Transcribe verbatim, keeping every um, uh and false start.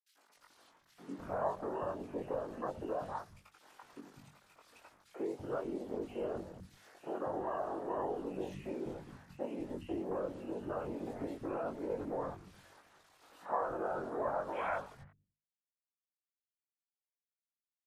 Keep writing again, and a long road in the shoe, and you can see where it's not even creeping around you anymore. Harder than the last.